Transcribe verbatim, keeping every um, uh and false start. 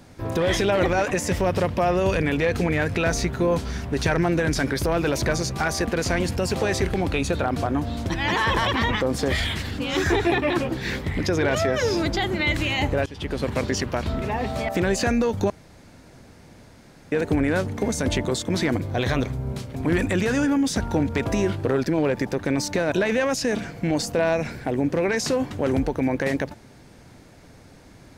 Te voy a decir la verdad, este fue atrapado en el Día de Comunidad Clásico de Charmander en San Cristóbal de las Casas hace tres años. Entonces se puede decir como que hice trampa, ¿no? Entonces, muchas gracias. Muchas gracias. Gracias, chicos, por participar. Gracias. Finalizando con Día de Comunidad, ¿cómo están, chicos? ¿Cómo se llaman? Alejandro. Muy bien, el día de hoy vamos a competir por el último boletito que nos queda. La idea va a ser mostrar algún progreso o algún Pokémon que hayan capturado